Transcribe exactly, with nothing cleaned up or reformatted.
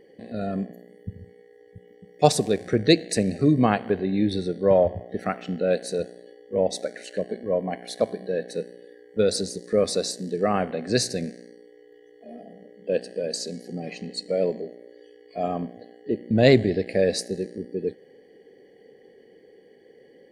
um, possibly predicting who might be the users of raw diffraction data, raw spectroscopic, raw microscopic data, versus the processed and derived existing uh, database information that's available. Um, it may be the case that it would be the